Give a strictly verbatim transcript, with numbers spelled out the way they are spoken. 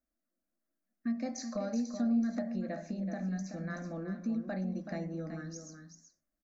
Aquests codis són una taquigrafia internacional molt útil per indicar idiomes.